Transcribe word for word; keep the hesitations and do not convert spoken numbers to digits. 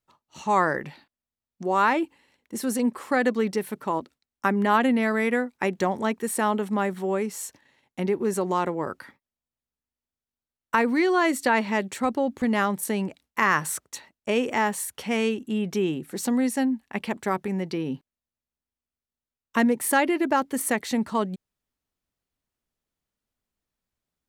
hard. Why? This was incredibly difficult. I'm not a narrator. I don't like the sound of my voice, and it was a lot of work. I realized I had trouble pronouncing asked, A S K E D. For some reason, I kept dropping the D. I'm excited about the section called